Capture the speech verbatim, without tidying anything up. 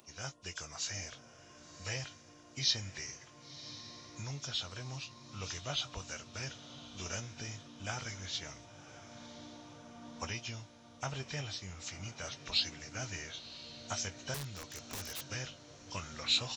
de conocer, ver y sentir. Nunca sabremos lo que vas a poder ver durante la regresión. Por ello, ábrete a las infinitas posibilidades, aceptando que puedes ver con los ojos